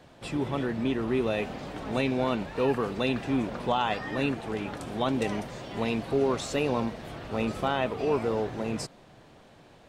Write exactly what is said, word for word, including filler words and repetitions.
two hundred meter relay. Lane one, Dover. Lane two, Clyde. Lane three, London. Lane four, Salem. Lane five, Orville. Lane